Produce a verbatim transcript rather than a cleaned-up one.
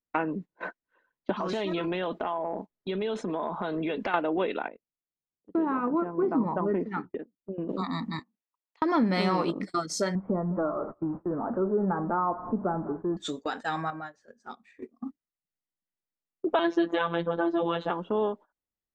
安，就好像也没有到，也没有什么很远大的未来。对啊，为为什么会这样？嗯嗯嗯嗯，他们没有一个升迁的机制嘛？就是难道一般不是主管这样慢慢升上去吗？一般是这样没错，但是我想说，